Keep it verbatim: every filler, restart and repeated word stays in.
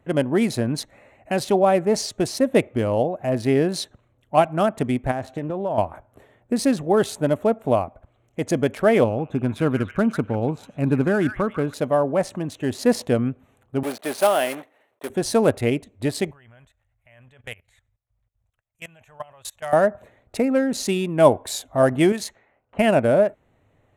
legitimate reasons as to why this specific bill, as is, ought not to be passed into law. This is worse than a flip-flop. It's a betrayal to conservative principles and to the very purpose of our Westminster system that was designed to facilitate disagreement and debate. In the Toronto Star, Taylor C. Noakes argues Canada